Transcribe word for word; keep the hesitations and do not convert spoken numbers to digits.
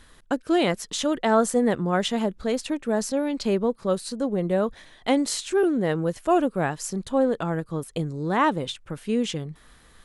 A glance showed Allison that Marcia had placed her dresser and table close to the window and strewn them with photographs and toilet articles in lavish profusion.